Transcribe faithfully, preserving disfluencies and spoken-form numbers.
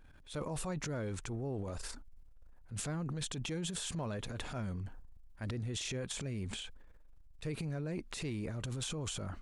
So off I drove to Walworth, and found Mister Joseph Smollett at home, and in his shirt sleeves, taking a late tea out of a saucer.